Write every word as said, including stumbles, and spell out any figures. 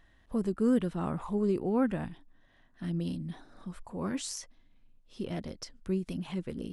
For the good of our holy order, I mean, of course," he added, breathing heavily.